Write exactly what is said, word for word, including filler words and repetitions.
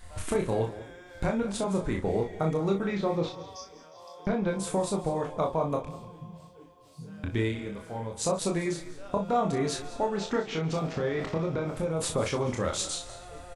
fatal, pendants of the people, and the liberties of the pendants for support upon the be in the form of subsidies, of bounties, or restrictions on trade for the benefit of special interests.